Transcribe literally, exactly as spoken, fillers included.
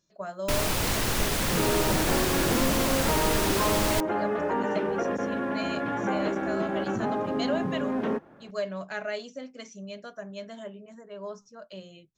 Ecuador, digamos que mi servicio siempre se ha estado realizando primero en Perú, y bueno, a raíz del crecimiento también de las líneas de negocio, eh,